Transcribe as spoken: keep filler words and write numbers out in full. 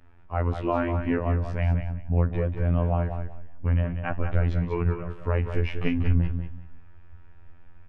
I was lying here on sand, more dead than alive, when an appetizing odor of fried fish came to me.